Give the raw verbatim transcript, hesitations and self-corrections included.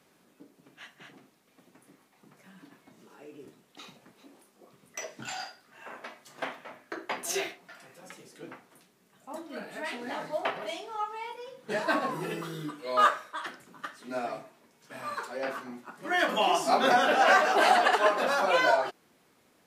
God almighty. It does taste good. Oh, you yeah, drank the whole thing already? Yeah. Oh, no. I have some... Grandpa!